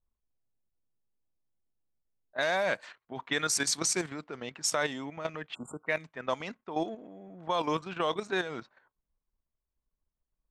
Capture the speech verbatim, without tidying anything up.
É, porque não sei se você viu também que saiu uma notícia que a Nintendo aumentou o valor dos jogos deles.